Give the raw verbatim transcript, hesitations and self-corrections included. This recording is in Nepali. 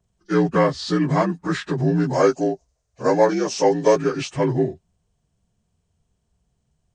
एउटा सिल्भान पृष्ठभूमि भएको रमणीय सौन्दर्य स्थल हो।